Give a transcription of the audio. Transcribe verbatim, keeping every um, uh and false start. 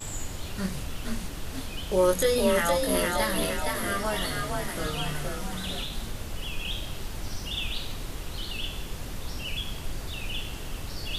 我最近还 OK， 但他会很咳。